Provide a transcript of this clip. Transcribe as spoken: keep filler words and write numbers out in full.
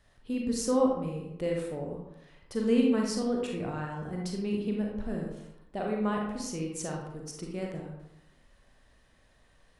He besought me, therefore, to leave my solitary isle and to meet him at Perth, that we might proceed southwards together.